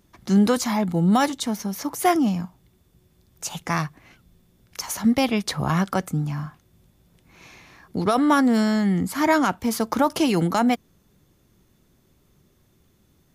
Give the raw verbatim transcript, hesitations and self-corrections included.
눈도 잘 못 마주쳐서 속상해요. 제가 저 선배를 좋아하거든요. 우리 엄마는 사랑 앞에서 그렇게 용감해